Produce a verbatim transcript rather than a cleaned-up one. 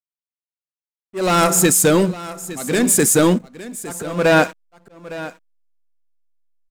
pela sessão, uma grande sessão da Câmara